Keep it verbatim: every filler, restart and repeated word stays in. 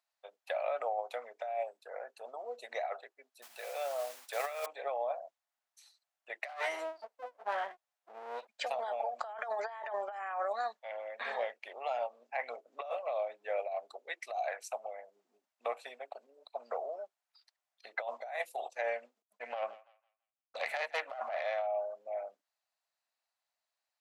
mình chở đồ cho người ta, chở chở lúa, chở gạo, chở chở chở, chở rơm, chở đồ á, chở cây. À, chung là cũng có đồng ra đồng vào đúng không? À, nhưng mà kiểu là hai người cũng lớn rồi, giờ làm cũng ít lại, xong rồi đôi khi nó cũng không đủ thì con cái phụ thêm. Nhưng mà đại khái thấy ba mẹ mà